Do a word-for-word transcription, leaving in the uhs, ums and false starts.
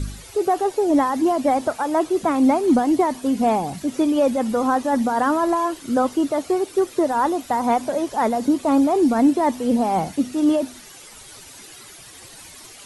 कि अगर से हिला दिया जाए तो अलग ही टाइमलाइन बन जाती है। इसीलिए जब दो हज़ार बारह वाला लोकी तस्वीर चुप चुरा लेता है तो एक अलग ही टाइमलाइन बन जाती है। इसीलिए